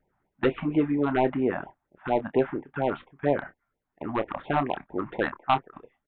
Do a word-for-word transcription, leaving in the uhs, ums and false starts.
They can give you an idea of how the different guitars compare and what they'll sound like when played properly.